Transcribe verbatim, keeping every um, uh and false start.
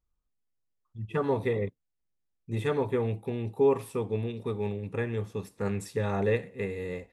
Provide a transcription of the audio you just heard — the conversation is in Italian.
Diciamo che, diciamo che è un concorso comunque con un premio sostanziale